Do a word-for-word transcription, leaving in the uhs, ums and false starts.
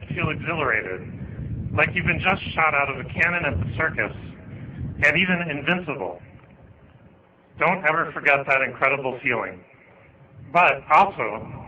I feel exhilarated, like you've been just shot out of a cannon at the circus, and even invincible. Don't ever forget that incredible feeling. But also,